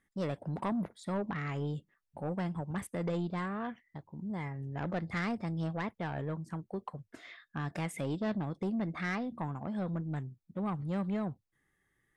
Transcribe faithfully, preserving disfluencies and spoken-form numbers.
Như lại cũng có một số bài của Quang Hùng Master D đó là cũng là ở bên Thái người ta nghe quá trời luôn, xong cuối cùng à, ca sĩ đó nổi tiếng bên Thái còn nổi hơn bên mình, đúng không, nhớ không nhớ không?